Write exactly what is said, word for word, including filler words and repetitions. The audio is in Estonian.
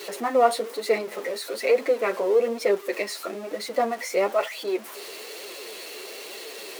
mäluasutus ja infokeskus, eelkõige aga uurimis- ja õppekeskkond, mille südameks jääb arhiiv.